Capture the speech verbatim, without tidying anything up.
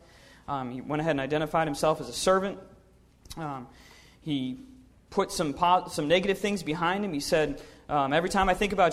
Um, he went ahead and identified himself as a servant. Um, he put some po- some negative things behind him. He said, um, every time I think about